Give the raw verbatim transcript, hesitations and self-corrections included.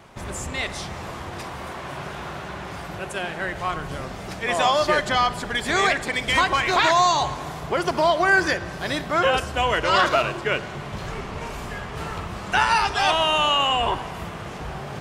It's the snitch. That's a Harry Potter joke. It is oh, all shit. of our jobs to produce Do an entertaining gameplay. Touch the ball! Where's the ball? Where is it? I need boost. Yeah, it's nowhere. Don't ah. worry about it. It's good. Ah, no! Oh!